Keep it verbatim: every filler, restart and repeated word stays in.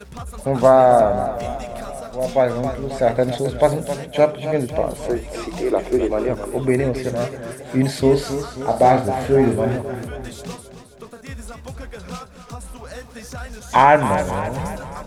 On va, on va par exemple certaines sauces. Par exemple, tu vois, je viens de penser, citer la feuille de manioc. Au Bénin aussi, on a une sauce à base de feuilles de manioc. Ah non,